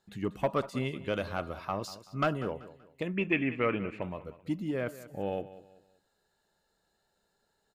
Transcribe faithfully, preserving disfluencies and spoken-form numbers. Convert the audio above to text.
to your property, you gotta have a house manual. It can be delivered in the form of a P D F or